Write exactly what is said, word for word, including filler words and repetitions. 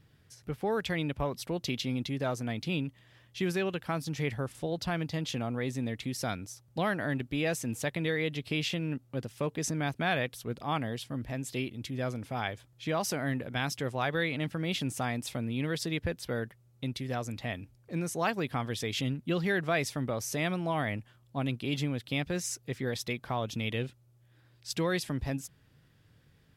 Before returning to public school teaching in two thousand nineteen, she was able to concentrate her full-time attention on raising their two sons. Lauren earned a B S in secondary education with a focus in mathematics with honors from Penn State in two thousand five. She also earned a Master of Library and Information Science from the University of Pittsburgh in two thousand ten. In this lively conversation, you'll hear advice from both Sam and Lauren on engaging with campus if you're a State College native, stories from Penn State,